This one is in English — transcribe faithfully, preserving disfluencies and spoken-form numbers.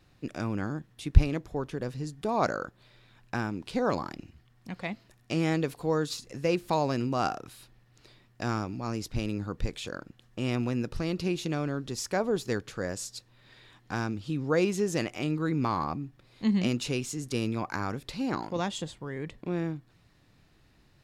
owner to paint a portrait of his daughter, um, Caroline. Okay. And, of course, they fall in love um, while he's painting her picture. And when the plantation owner discovers their tryst, um, he raises an angry mob mm-hmm. and chases Daniel out of town. Well, that's just rude. Well,